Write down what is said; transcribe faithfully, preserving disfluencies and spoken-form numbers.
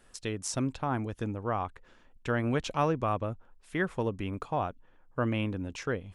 stayed some time within the rock, during which Ali Baba, fearful of being caught, remained in the tree.